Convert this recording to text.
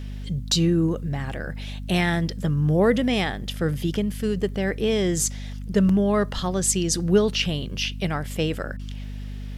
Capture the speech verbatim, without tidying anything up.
do matter. And the more demand for vegan food that there is, the more policies will change in our favor.